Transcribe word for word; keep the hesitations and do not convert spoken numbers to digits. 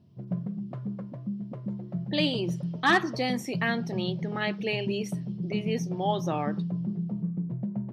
Please add Jency Anthony to my playlist This is Mozart.